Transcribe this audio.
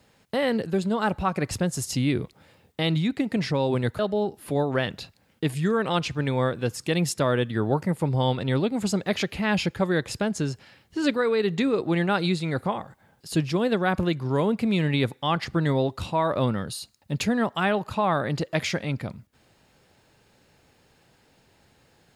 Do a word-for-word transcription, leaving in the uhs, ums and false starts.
And there's no out-of-pocket expenses to you. And you can control when you're available for rent. If you're an entrepreneur that's getting started, you're working from home, and you're looking for some extra cash to cover your expenses, this is a great way to do it when you're not using your car. So join the rapidly growing community of entrepreneurial car owners and turn your idle car into extra income.